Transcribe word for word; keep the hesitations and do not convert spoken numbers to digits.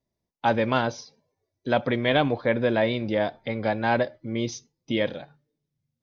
Además, la primera mujer de la India en ganar Miss Tierra.